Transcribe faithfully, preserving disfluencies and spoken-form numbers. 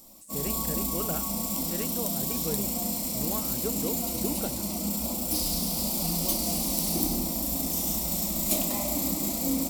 ᱥᱮᱨᱮᱧ ᱠᱟᱹᱨᱤᱜᱚᱞᱟᱜ ᱥᱮᱨᱮᱧ ᱫᱚ ᱟᱹᱰᱤ ᱵᱟᱹᱲᱤᱡ᱾ ᱱᱚᱣᱟ ᱟᱸᱡᱚᱢ ᱫᱚ ᱫᱩᱠ ᱟᱱᱟᱜ᱾